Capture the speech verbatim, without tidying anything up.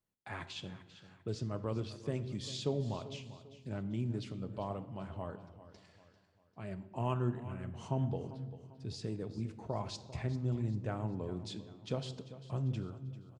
action. Listen, my brothers, thank you so much. And I mean this from the bottom of my heart. I am honored and I am humbled to say that we've crossed ten million downloads just under